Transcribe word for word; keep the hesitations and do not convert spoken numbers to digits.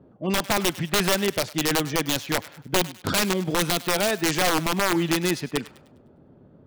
On en parle depuis des années parce qu'il est l'objet, bien sûr, de très nombreux intérêts. Déjà, au moment où il est né, c'était le